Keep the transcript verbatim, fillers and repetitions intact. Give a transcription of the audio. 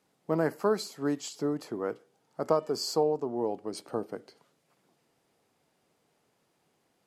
When I first reached through to it, I thought the soul of the world was perfect.